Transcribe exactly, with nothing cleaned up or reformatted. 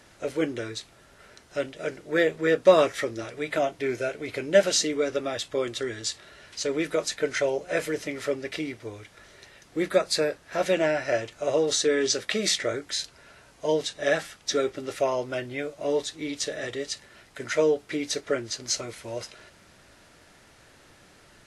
of windows, and, and we're, we're barred from that. We can't do that. We can never see where the mouse pointer is, so we've got to control everything from the keyboard. We've got to have in our head a whole series of keystrokes: Alt F to open the file menu, Alt E to edit, Control P to print, and so forth.